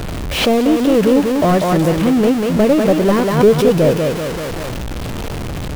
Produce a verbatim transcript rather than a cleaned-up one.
शैली के रूप और संगठन में बड़े बदलाव देखे गए।